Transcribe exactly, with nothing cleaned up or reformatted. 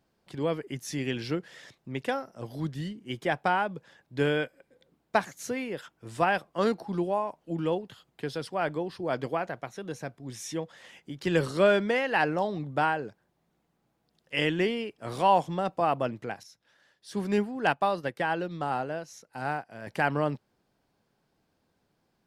qui doivent étirer le jeu. Mais quand Rudy est capable de partir vers un couloir ou l'autre, que ce soit à gauche ou à droite, à partir de sa position, et qu'il remet la longue balle, elle est rarement pas à bonne place. Souvenez-vous, la passe de Callum Malless à euh, Cameron